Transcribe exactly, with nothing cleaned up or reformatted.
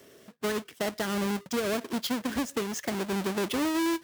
break that down and deal with each of those things kind of individually.